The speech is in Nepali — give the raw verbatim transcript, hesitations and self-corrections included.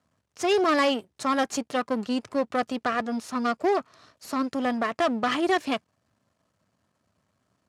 चाहिँ मलाई चलचित्रको गीतको प्रतिपादनसँगको सन्तुलनबाट बाहिर फ्याँक्छ।